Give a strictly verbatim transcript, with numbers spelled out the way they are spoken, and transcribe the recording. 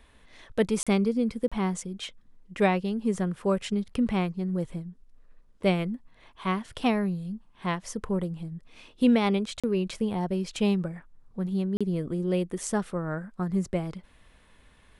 but descended into the passage, dragging his unfortunate companion with him. Then, half carrying, half supporting him, he managed to reach the abbé's chamber, when he immediately laid the sufferer on his bed.